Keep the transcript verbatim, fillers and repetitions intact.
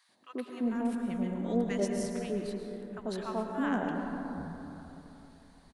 looking about for him in all the best streets. I was half mad.